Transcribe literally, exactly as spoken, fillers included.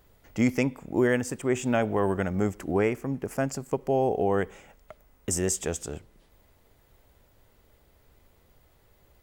Do you think we're in a situation now where we're going to move away from defensive football, or is this just a